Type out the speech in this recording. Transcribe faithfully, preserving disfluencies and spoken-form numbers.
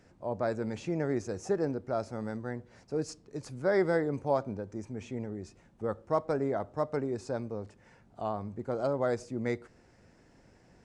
or by the machineries that sit in the plasma membrane. So it's, it's very, very important that these machineries work properly, are properly assembled, um, because otherwise you make